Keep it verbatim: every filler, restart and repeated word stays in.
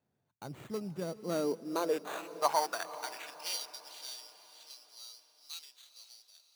And Slumdog Low managed the whole back.